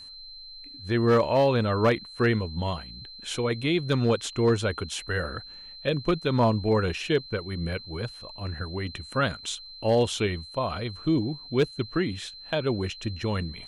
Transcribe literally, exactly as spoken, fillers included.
They were all in a right frame of mind, so I gave them what stores I could spare and put them on board a ship that we met with on her way to France, all save five who, with the priest, had a wish to join me.